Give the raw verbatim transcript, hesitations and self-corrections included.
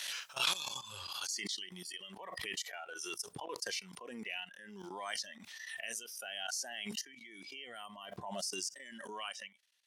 Oh, essentially New Zealand, what a pledge card is. It's a politician putting down in writing, as if they are saying to you, here are my promises in writing.